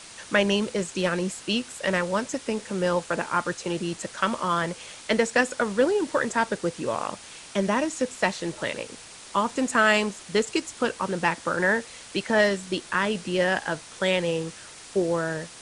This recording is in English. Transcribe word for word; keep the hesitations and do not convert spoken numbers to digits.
My name is Deani Speaks, and I want to thank Camille for the opportunity to come on and discuss a really important topic with you all, and that is succession planning. Oftentimes, this gets put on the back burner because the idea of planning for